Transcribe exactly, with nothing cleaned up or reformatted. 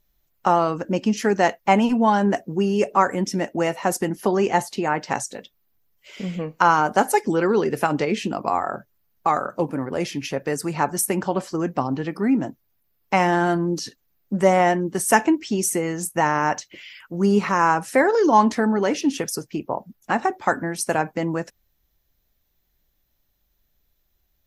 of making sure that anyone that we are intimate with has been fully S T I tested. Mm-hmm. Uh, that's like literally the foundation of our, our open relationship is we have this thing called a fluid bonded agreement. And then the second piece is that we have fairly long-term relationships with people. I've had partners that I've been with